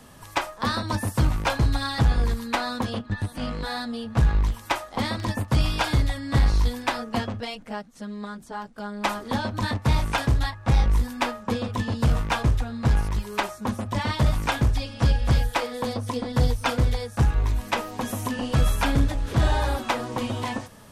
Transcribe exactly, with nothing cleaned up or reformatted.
I'm a supermodel and mommy, see mommy. Amnesty International got Bangkok to Montauk on lock. Love my ass and my abs in the video. I'm promiscuous, my style is ridiculous, ridiculous, ridiculous.